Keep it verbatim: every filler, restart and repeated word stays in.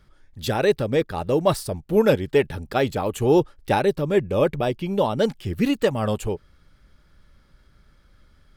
જ્યારે તમે કાદવમાં સંપૂર્ણ રીતે ઢંકાઈ જાઓ છો ત્યારે તમે ડર્ટ બાઇકિંગનો આનંદ કેવી રીતે માણો છો?